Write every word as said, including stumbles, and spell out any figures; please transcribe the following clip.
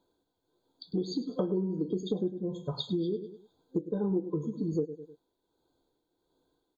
Le site organise des questions-réponses par sujet et permet aux utilisateurs